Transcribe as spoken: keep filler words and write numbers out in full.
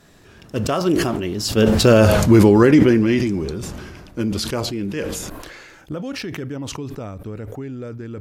A dozen companies that uh, we've already been meeting with and discussing in depth. La voce che abbiamo ascoltato era quella del